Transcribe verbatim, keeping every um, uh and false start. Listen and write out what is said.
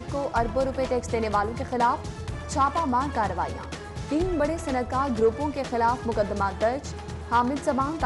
को अरबों रुपए टैक्स देने वालों के खिलाफ छापामार कार्रवाइयां। तीन बड़े सनतकार ग्रुपों के खिलाफ मुकदमा दर्ज। हामिद जमान